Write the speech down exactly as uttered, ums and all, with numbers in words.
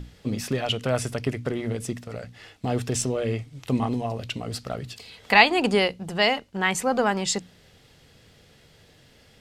myslia, že to je asi taký tých prvých vecí, ktoré majú v tej svojej, v tom manuále, čo majú spraviť. V krajine, kde dve najsledovanejšie